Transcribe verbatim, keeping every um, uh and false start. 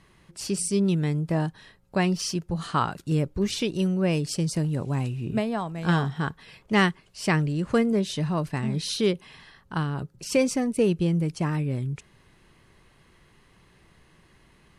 其实你们的关系不好也不是因为先生有外遇，没有没有、嗯、哈。那想离婚的时候反而是、嗯呃、先生这边的家人